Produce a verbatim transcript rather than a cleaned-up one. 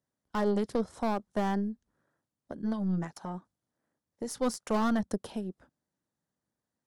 I little thought then, but no matter. This was drawn at the cape.